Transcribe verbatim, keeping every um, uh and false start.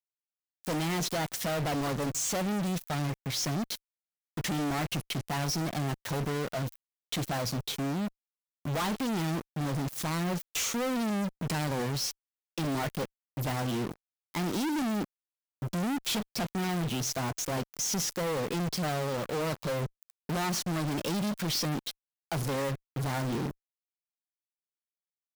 The NASDAQ fell by more than seventy-five percent between March of two thousand and October of two thousand two, wiping out more than five trillion dollars in market value. And even blue-chip technology stocks like Cisco or Intel or Oracle lost more than eighty percent of their value.